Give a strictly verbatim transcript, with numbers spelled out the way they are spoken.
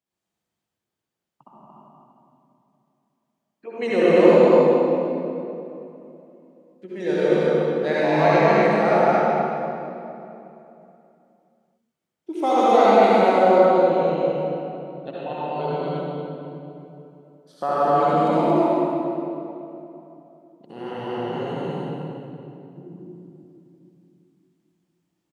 Tudo melhorou? Tudo melhorou? É nóis, cara. Tu fala pra mim agora. É uma coisa. Fala pra mim. Hum.